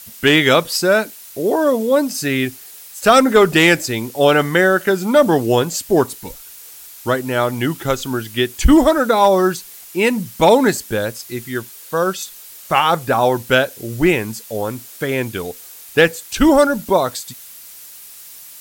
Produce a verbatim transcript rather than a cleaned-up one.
big upset, or a one seed, it's time to go dancing on America's number one sportsbook. Right now, new customers get two hundred dollars in bonus bets if your first five dollar bet wins on FanDuel. That's two hundred bucks to